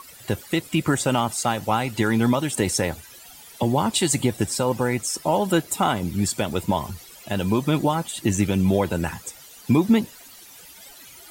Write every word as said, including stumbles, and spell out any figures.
to fifty percent off site-wide during their Mother's Day sale. A watch is a gift that celebrates all the time you spent with Mom, and a Movement watch is even more than that. Movement